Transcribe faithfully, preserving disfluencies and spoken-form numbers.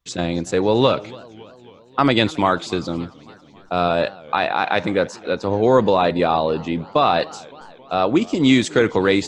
saying and say, well, look, I'm against Marxism. Uh, I, I think that's that's a horrible ideology, but uh, we can use critical race